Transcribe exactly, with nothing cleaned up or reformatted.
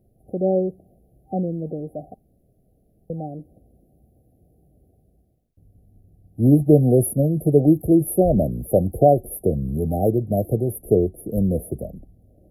today and in the days ahead. Amen. You've been listening to the weekly sermon from Clarkston United Methodist Church in Michigan.